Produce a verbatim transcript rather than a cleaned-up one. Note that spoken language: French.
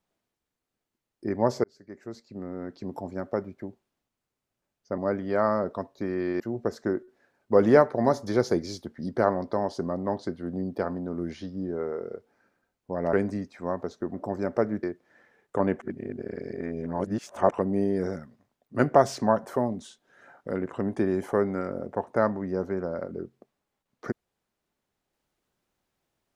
Et moi, ça, c'est quelque chose qui me, qui me convient pas du tout. Ça, moi, l'I A, quand tu es tout, parce que bon, l'I A, pour moi, c'est- déjà, ça existe depuis hyper longtemps. C'est maintenant que c'est devenu une terminologie, euh, voilà, trendy, tu vois, parce que me convient pas du tout. Quand on est les, les, l'enregistre, les premiers, euh, même pas smartphones, euh, les premiers téléphones euh, portables où il y avait la, le